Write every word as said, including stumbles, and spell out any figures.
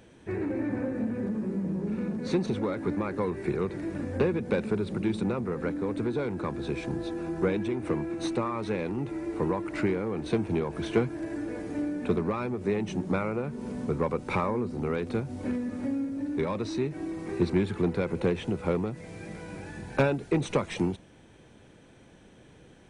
Since his work with Mike Oldfield, David Bedford has produced a number of records of his own compositions, ranging from Star's End for rock trio and symphony orchestra, to The Rime of the Ancient Mariner, with Robert Powell as the narrator, The Odyssey, his musical interpretation of Homer, and Instructions